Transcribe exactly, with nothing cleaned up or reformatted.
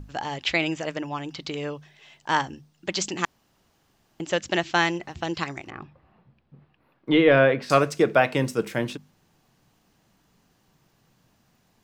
uh, trainings that I've been wanting to do, um, but just didn't have. And so it's been a fun, a fun time right now. Yeah, excited to get back into the trenches.